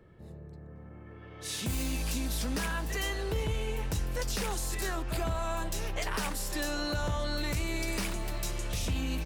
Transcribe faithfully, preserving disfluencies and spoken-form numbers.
She keeps reminding me that you're still gone and I'm still lonely. She